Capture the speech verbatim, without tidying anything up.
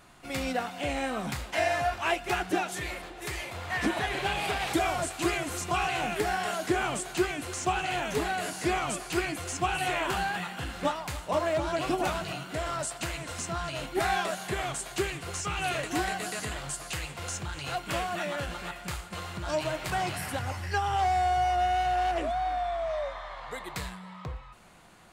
Mira él, él, I got the girls drink money, girls drink money, girls drink money. All right, everybody, come on. Girls drink money, girls drink money, girls drink money. All right, make some noise. Break it down.